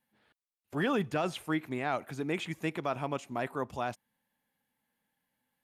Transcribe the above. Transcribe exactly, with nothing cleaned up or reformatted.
really does freak me out because it makes you think about how much microplastic